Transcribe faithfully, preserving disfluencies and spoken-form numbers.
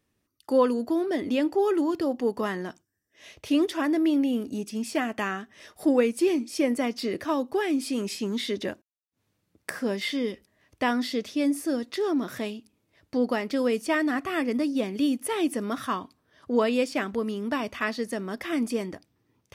锅炉工们连锅炉都不管了，停船的命令已经下达，护卫舰现在只靠惯性行驶着。可是当时天色这么黑，不管这位加拿大人的眼力再怎么好，我也想不明白他是怎么看见的。